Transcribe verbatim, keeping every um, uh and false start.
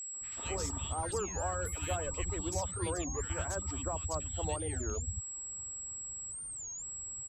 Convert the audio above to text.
Wait, uh, where's our guy? Okay, we lost the Marine, but I had some drop pods come on in here.